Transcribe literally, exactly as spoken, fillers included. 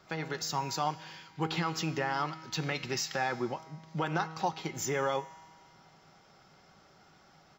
favourite songs on. We're counting down to make this fair. We want, when that clock hits zero,